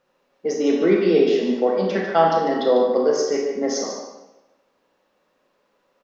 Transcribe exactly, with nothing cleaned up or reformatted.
is the abbreviation for Intercontinental Ballistic Missile?